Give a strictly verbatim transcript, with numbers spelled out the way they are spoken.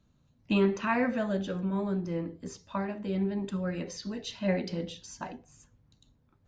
The entire village of Mollendon is part of the Inventory of Swiss Heritage Sites.